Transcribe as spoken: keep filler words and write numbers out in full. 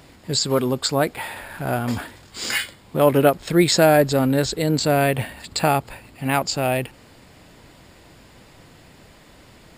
This is what it looks like. Um, welded up three sides on this, inside, top, and outside.